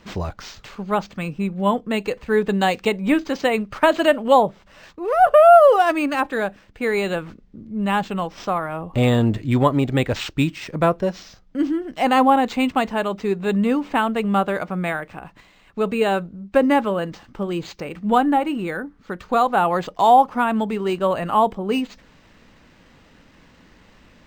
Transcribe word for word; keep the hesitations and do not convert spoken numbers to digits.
Flux. Trust me, he won't make it through the night. Get used to saying President Wolf. Woohoo! I mean, after a period of national sorrow. And you want me to make a speech about this? Mm-hmm. And I want to change my title to The New Founding Mother of America. We'll be a benevolent police state. One night a year, for twelve hours, all crime will be legal, and all police